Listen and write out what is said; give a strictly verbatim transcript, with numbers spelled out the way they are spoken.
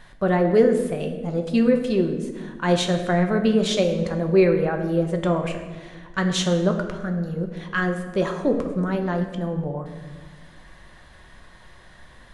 But I will say that if you refuse, I shall forever be ashamed and aweary of ye as a daughter, and shall look upon you as the hope of my life no more.